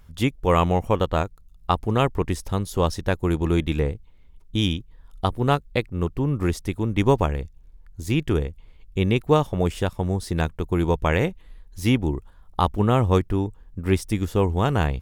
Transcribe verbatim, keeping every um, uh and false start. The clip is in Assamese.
যিক পৰামৰ্শদাতাক আপোনাৰ প্ৰতিস্থান চোৱাচিতা কৰিবলৈ দিলে ই আপোনাক এক নতুন দৃষ্টিকোণ দিব পাৰে যিটোৱে এনেকুৱা সমস্যাসমূহ চিনাক্ত কৰিব পাৰে যিবোৰ আপোনাৰ হয়তো দৃষ্টিগোচৰ হোৱা নাই।